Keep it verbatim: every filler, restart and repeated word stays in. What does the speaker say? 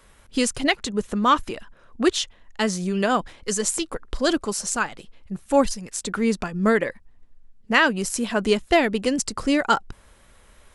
He is connected with the Mafia, which, as you know, is a secret political society, enforcing its degrees by murder. Now you see how the affair begins to clear up.